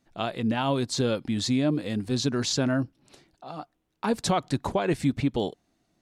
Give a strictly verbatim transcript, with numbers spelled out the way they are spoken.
uh, and now it's a museum and visitor center. Uh, I've talked to quite a few people